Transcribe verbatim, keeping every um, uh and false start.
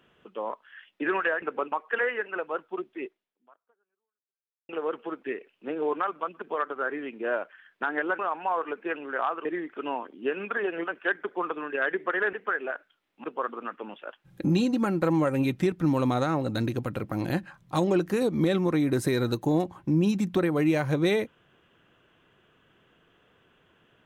இதனுடைய இந்த மக்களே எங்களை வற்புறுத்தி எங்களை வற்புறுத்தி நீங்க ஒரு நாள் பந்த் போராட்டத்தை அறிவிங்க, நாங்க எல்லாரும் அம்மா அவர்களுக்கு எங்களுடைய ஆதரவு தெரிவிக்கணும் என்று எங்களிடம் கேட்டுக்கொண்டதனுடைய அடிப்படையில அடிப்படையில பந்த் போராட்டத்தை நடத்தணும் சார். நீதிமன்றம் வழங்கிய தீர்ப்பின் மூலமா தான் அவங்க தண்டிக்கப்பட்டிருப்பாங்க. அவங்களுக்கு மேல்முறையீடு செய்யறதுக்கும் நீதித்துறை வழியாகவே